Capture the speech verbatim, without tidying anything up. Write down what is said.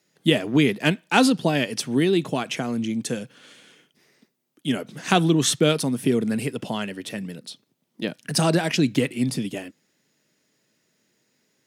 Yeah, weird. And as a player, it's really quite challenging to, you know, have little spurts on the field and then hit the pine every ten minutes. Yeah. It's hard to actually get into the game.